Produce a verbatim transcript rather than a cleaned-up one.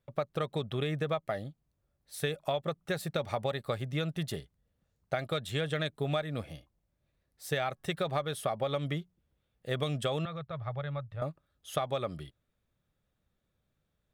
ମହାପାତ୍ରକୁ ଦୂରେଇ ଦେବା ପାଇଁ ସେ ଅପ୍ରତ୍ୟାଶିତ ଭାବରେ କହିଦିଅନ୍ତି ଯେ ତାଙ୍କ ଝିଅ ଜଣେ କୁମାରୀ ନୁହେଁ, ସେ ଆର୍ଥିକ ଭାବେ ସ୍ୱାବଲମ୍ବୀ ଏବଂ ଯୌନଗତ ଭାବରେ ମଧ୍ୟ ସ୍ୱାବଲମ୍ବୀ ।